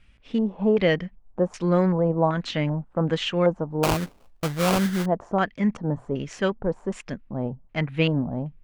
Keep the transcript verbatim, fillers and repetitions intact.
He hated this lonely launching from the shores of life of one who had sought intimacy so persistently and vainly.